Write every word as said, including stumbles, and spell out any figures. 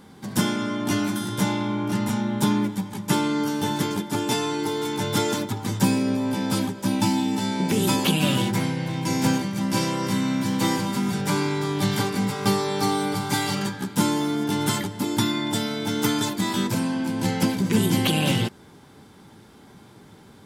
Be gay.